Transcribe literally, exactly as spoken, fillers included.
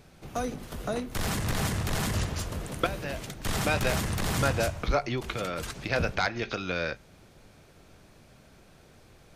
هاي هاي ماذا ماذا ماذا رأيك في هذا التعليق ال